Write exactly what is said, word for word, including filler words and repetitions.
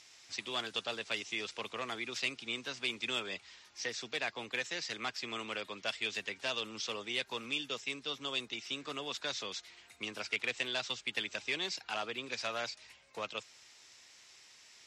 Sitúan el total de fallecidos por coronavirus en quinientos veintinueve. Se supera con creces el máximo número de contagios detectado en un solo día con mil doscientos noventa y cinco nuevos casos, mientras que crecen las hospitalizaciones al haber ingresadas cuatro.